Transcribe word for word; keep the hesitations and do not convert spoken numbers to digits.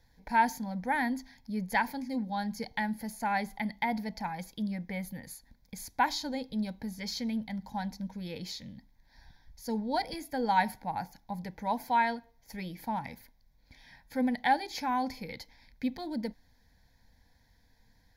Personal brand, you definitely want to emphasize and advertise in your business, especially in your positioning and content creation. So what is the life path of the profile three five? From an early childhood, people with the